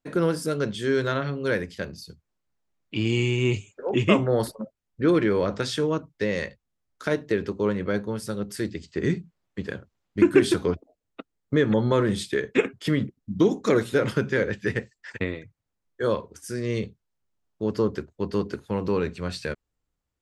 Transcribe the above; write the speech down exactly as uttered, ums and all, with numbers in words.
客のおじさんがじゅうななふんぐらいで来たんですよ。ええ僕はえ、もうその料理を渡し終わって、帰ってるところにバイクのおじさんがついてきて、えみたいな。びっくりしたから、目まん丸にして、君、どっから来たのって言われて、ええ、いや、普通に、ここ通って、ここ通って、この道路で来ましたよ。